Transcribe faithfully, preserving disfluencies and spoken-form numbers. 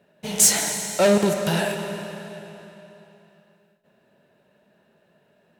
It's over.